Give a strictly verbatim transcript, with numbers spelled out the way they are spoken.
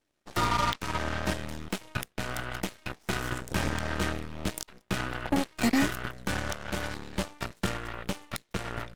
思ったら